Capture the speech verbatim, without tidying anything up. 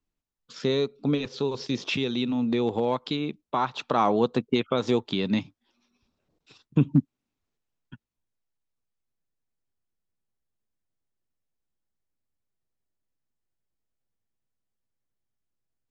Você começou a assistir ali, não deu rock, parte pra outra, que fazer o quê, né?